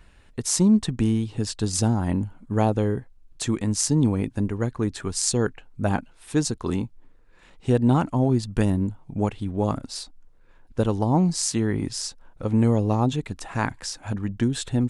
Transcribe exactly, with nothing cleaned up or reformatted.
It seemed to be his design rather to insinuate than directly to assert that, physically, he had not always been what he was, that a long series of neurologic attacks had reduced him